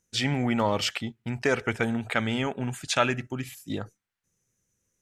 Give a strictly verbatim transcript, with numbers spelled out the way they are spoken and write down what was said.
Jim Wynorski interpreta in un cameo un ufficiale di polizia.